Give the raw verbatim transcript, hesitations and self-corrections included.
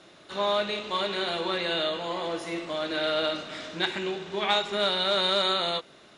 خالقنا ويا رازقنا نحن الضعفاء